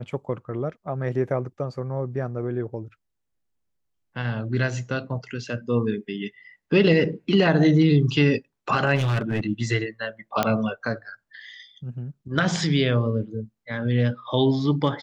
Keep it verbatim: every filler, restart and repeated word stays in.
çok korkarlar ama ehliyeti aldıktan sonra o bir anda böyle yok olur. Ha, birazcık daha kontrol sende oluyor peki. Böyle ileride diyelim ki paran var, böyle güzelinden bir paran var kanka. Hı hı. Nasıl bir ev alırdın? Yani böyle havuzlu